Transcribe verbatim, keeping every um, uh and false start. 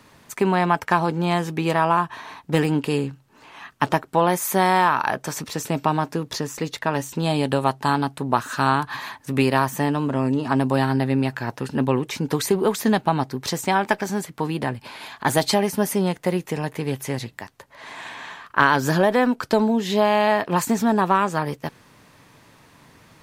Vždycky moje matka hodně sbírala bylinky. A tak po lese, a to si přesně pamatuju, přeslička lesní je jedovatá na tu bacha, sbírá se jenom rolní, anebo já nevím jaká, to už, nebo luční, to už si, už si nepamatuju přesně, ale takhle jsme si povídali. A začali jsme si některé tyhle ty věci říkat. A vzhledem k tomu, že vlastně jsme navázali,